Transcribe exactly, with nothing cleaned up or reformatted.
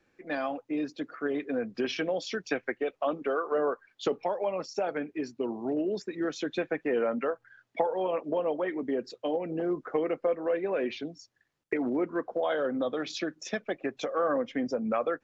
now is to create an additional certificate under, remember, so Part one oh seven is the rules that you're certificated under. Part one oh eight would be its own new Code of Federal Regulations. It would require another certificate to earn, which means another